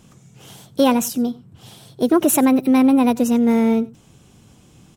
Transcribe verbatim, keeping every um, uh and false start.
et à l'assumer. Et donc ça m'amène à la deuxième, euh,